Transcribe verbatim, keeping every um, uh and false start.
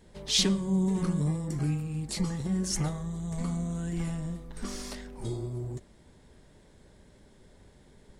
що робить не знає.